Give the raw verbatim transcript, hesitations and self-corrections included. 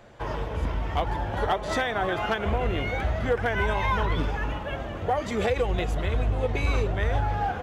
Out, out the chain out here is pandemonium. Pure pandemonium. Why would you hate on this, man? We do it big, man.